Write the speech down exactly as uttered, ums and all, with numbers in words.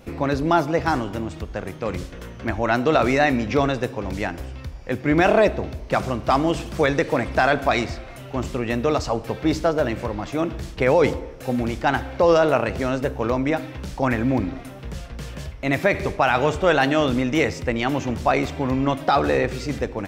rincones más lejanos de nuestro territorio, mejorando la vida de millones de colombianos. El primer reto que afrontamos fue el de conectar al país, construyendo las autopistas de la información que hoy comunican a todas las regiones de Colombia con el mundo. En efecto, para agosto del año dos mil diez teníamos un país con un notable déficit de conexión.